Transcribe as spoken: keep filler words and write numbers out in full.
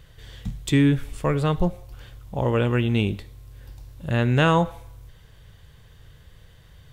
two, for example, or whatever you need. And now